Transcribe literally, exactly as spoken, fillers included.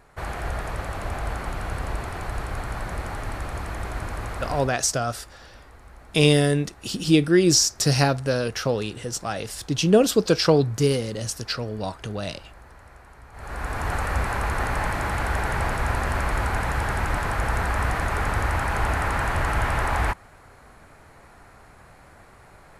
all that stuff. And he, he agrees to have the troll eat his life. Did you notice what the troll did as the troll walked away?